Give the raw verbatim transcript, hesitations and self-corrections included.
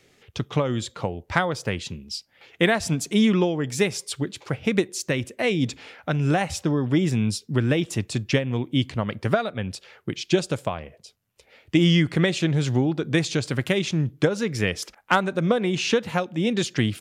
to close coal power stations. In essence, E U law exists which prohibits state aid unless there are reasons related to general economic development which justify it. The E U Commission has ruled that this justification does exist and that the money should help the industry